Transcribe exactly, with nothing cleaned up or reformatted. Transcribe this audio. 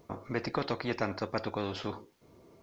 Betiko tokietan topatuko duzu.